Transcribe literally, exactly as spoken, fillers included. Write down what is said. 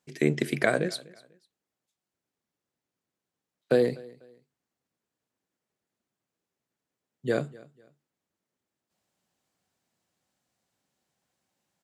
identificar eso. Sí. Ya.